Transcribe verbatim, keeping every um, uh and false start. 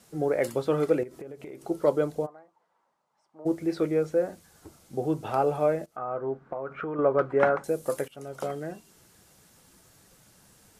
মোৰ এক বছৰ হৈ গ'ল এতিয়ালৈকে একো প্ৰব্লেম পোৱা নাই স্মুথলি চলি আছে বহুত ভাল হয় আৰু পাৱাৰ টুল লগত দিয়া আছে প্ৰটেকচনৰ কাৰণে